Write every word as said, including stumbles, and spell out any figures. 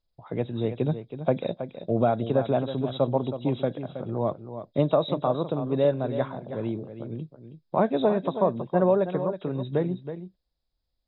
وحاجات اللي زي كده فجأة، وبعد كده تلاقي نفسه بيخسر برضه كتير فجأة، فاللي هو انت اصلا تعرضت من البداية لمرجحة غريبة، فاهمني؟ وهكذا هي طاقات. بس انا بقول لك الربط بالنسبة لي